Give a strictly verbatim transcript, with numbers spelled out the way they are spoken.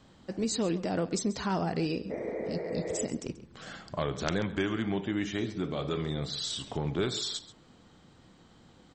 მის სოლიდარობის მთავარი აქცენტი. არა, ძალიან ბევრი მოტივი შეიძლება ადამიანს ჰქონდეს